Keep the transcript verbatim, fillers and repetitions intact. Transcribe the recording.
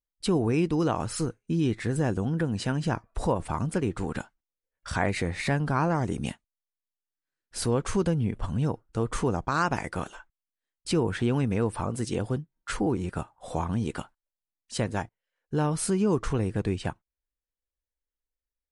就唯独老四一直在龙正乡下破房子里住着，还是山旮旯里面。所处的女朋友都处了八百个了，就是因为没有房子结婚，处一个黄一个。现在老四又处了一个对象。